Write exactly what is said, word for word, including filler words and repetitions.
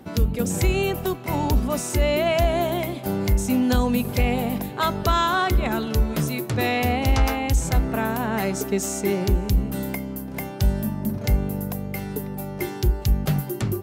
Do que eu sinto por você. Se não me quer, apague a luz e peça pra esquecer.